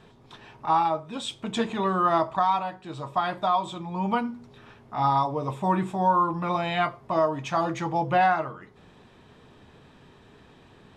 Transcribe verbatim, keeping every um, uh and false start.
Uh, this particular uh, product is a five thousand lumen uh, with a forty-four milliamp uh, rechargeable battery.